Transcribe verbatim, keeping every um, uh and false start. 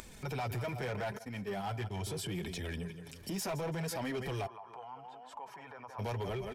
ത്തിലധികം പേർ വാക്സിനിന്റെ ആദ്യ ഡോസ് സ്വീകരിച്ചു കഴിഞ്ഞു. ഈ സബർബിന് സമീപത്തുള്ള സ്കോഫീൽഡ് എന്ന സബർബുകൾ